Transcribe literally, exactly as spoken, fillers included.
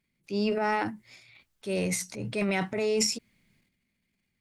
activa, que, este, que me aprecie